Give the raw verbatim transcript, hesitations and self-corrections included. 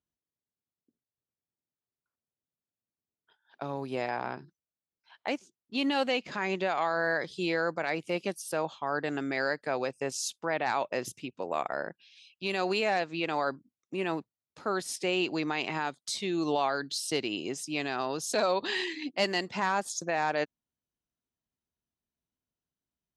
Oh yeah. I th you know they kind of are here, but I think it's so hard in America with as spread out as people are. You know, we have, you know, our, you know, per state we might have two large cities, you know. So and then past that